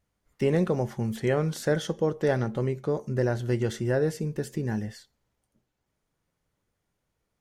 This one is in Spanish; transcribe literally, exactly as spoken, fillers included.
Tienen como función ser soporte anatómico de las vellosidades intestinales.